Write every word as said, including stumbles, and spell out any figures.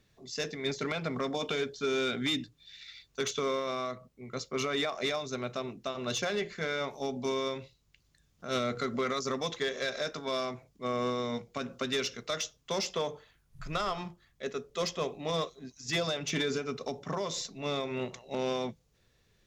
С этим инструментом работает э, ВИД. Так что э, госпожа Я, Яунземе, там, там начальник э, об э, как бы разработке этого э, поддержки. Так что то, что к нам, это то, что мы сделаем через этот опрос, мы э,